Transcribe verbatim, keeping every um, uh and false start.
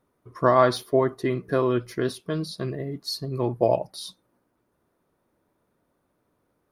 Comprise fourteen pillared trispans and eight single vaults.